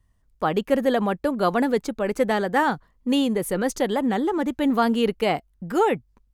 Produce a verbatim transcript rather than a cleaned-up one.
படிக்கறதுல மட்டும் கவனம் வெச்சு படிச்சதால தான், நீ இந்த செமஸ்டர்ல நல்ல மதிப்பெண் வாங்கியிருக்க... குட்.